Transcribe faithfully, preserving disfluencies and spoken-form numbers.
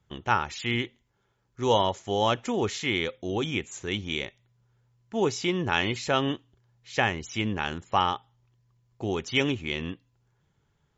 大师，若佛注释无一此也。不心难生，善心难发。故经云：